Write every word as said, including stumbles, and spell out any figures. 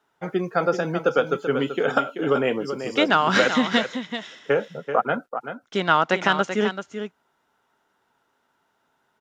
bin, kann das ein Mitarbeiter für mich übernehmen. Genau. Okay, spannend, spannend. Genau, der genau, kann das direkt...